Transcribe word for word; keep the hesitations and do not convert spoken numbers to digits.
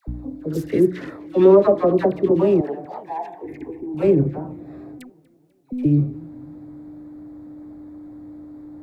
pra vocês. O meu laboratório tá aqui no banheiro. No banheiro, tá? E